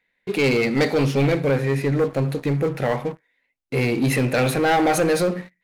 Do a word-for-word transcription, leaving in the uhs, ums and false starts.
que me consume, por así decirlo, tanto tiempo el trabajo eh, y centrarse nada más en eso,